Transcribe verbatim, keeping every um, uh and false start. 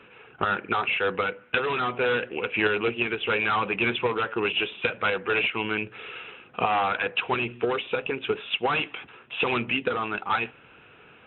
or not sure, but everyone out there, if you're looking at this right now, the Guinness World Record was just set by a British woman uh, at twenty-four seconds with swipe. Someone beat that on the iPhone.